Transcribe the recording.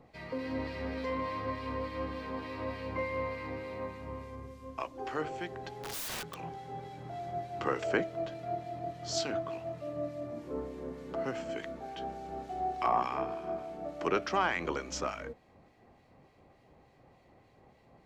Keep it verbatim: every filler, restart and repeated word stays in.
A perfect circle. Perfect circle. Perfect. Ah, put a triangle inside.